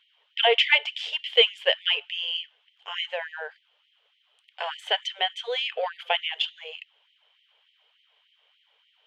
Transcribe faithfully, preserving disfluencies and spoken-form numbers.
But I tried to keep things that might be either uh, sentimentally or financially